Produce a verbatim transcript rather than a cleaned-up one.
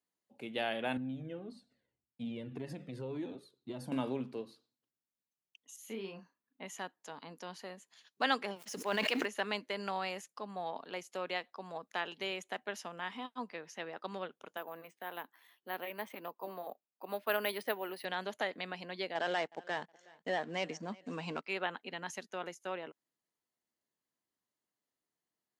que ya eran niños y en tres episodios ya son adultos. Sí, exacto. Entonces, bueno, que se supone que precisamente no es como la historia como tal de este personaje, aunque se vea como el protagonista la, la reina, sino como cómo fueron ellos evolucionando hasta, me imagino, llegar a la época de Daenerys, ¿no? Me imagino que iban, irán a hacer toda la historia.